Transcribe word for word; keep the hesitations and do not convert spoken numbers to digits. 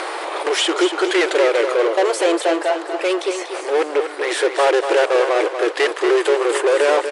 Moest je cât intrare acolo? Dar nu se intră încă, încă închis. Bun, mi se pare prea normal. Pe timpul lui domnul Florea